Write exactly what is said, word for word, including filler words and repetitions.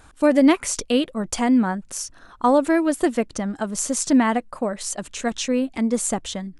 For the next eight or ten months, Oliver was the victim of a systematic course of treachery and deception.